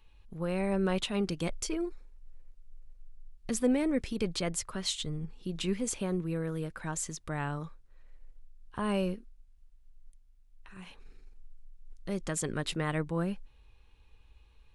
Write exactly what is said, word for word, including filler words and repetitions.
Where am I trying to get to? As the man repeated Jed's question, he drew his hand wearily across his brow. I... I... It doesn't much matter, boy.